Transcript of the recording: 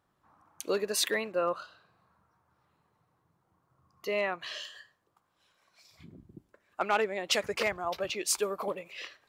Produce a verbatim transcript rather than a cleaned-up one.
Look at the screen though. Damn. I'm not even gonna check the camera, I'll bet you it's still recording.